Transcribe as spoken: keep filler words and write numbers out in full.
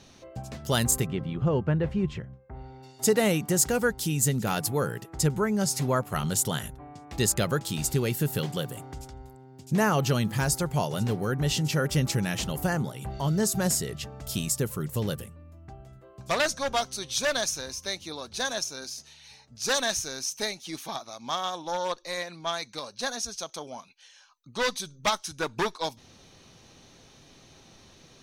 Plans to give you hope and a future. Today, discover keys in God's Word to bring us to our promised land. Discover keys to a fulfilled living. Now join Pastor Paul and the Word Mission Church International family on this message, Keys to Fruitful Living. But let's go back to Genesis. Thank you, Lord. Genesis. Genesis. Thank you, Father, my Lord and my God. Genesis chapter one. Go to back to the book of